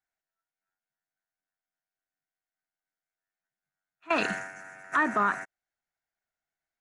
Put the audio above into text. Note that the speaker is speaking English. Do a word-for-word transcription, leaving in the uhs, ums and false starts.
Hey, I bought